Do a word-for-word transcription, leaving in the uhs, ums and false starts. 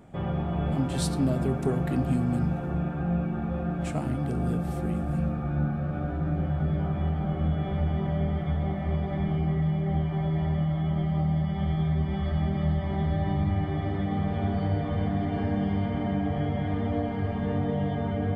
I'm just another broken human trying to live freely.